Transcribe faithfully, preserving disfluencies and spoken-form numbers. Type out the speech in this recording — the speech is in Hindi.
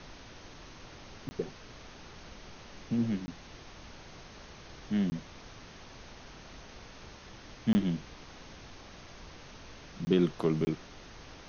ठीक है। हुँ, हुँ, हुँ। हुँ। हुँ, हुँ। बिल्कुल, बिल